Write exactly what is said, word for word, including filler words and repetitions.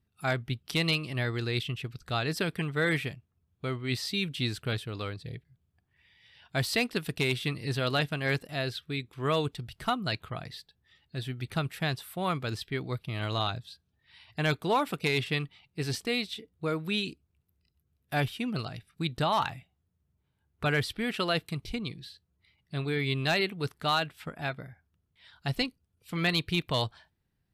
our beginning in our relationship with God. It's our conversion, where we receive Jesus Christ, our Lord and Savior. Our sanctification is our life on earth as we grow to become like Christ, as we become transformed by the Spirit working in our lives. And our glorification is a stage where we, our human life, we die, but our spiritual life continues, and we are united with God forever. I think for many people,